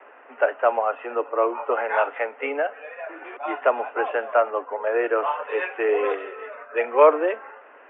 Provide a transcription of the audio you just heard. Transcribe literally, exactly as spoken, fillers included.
Estamos haciendo productos en la Argentina y estamos presentando comederos este, de engorde